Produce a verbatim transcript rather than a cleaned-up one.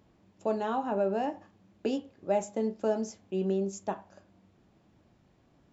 For now, however, big Western firms remain stuck.